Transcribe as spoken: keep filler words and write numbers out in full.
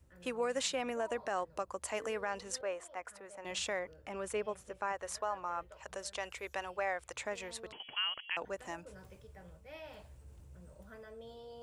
He wore the chamois leather belt buckled tightly around his waist next to his inner shirt, and was able to defy the swell mob had those gentry been aware of the treasures which he brought out with him.